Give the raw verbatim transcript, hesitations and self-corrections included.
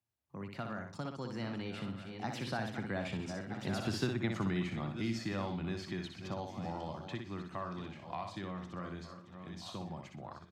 where we cover our clinical examination, exercise progressions, and specific information on A C L, meniscus, patellofemoral, articular cartilage, osteoarthritis, and so much more.